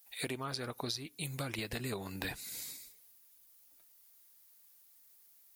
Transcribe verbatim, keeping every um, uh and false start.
e rimasero così in balia delle onde.